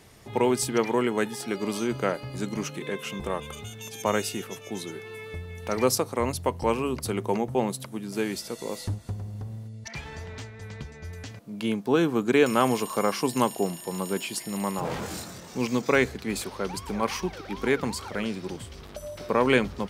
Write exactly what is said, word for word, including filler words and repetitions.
Пробовать себя в роли водителя грузовика из игрушки Action Truck с парой сейфов в кузове. Тогда сохранность поклажи целиком и полностью будет зависеть от вас. Геймплей в игре нам уже хорошо знаком по многочисленным аналогам. Нужно проехать весь ухабистый маршрут и при этом сохранить груз. Управляем кнопкой